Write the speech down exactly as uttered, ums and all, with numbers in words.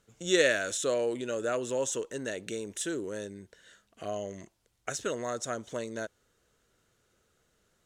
Yeah, so you know that was also in that game too, and um, I spent a lot of time playing that.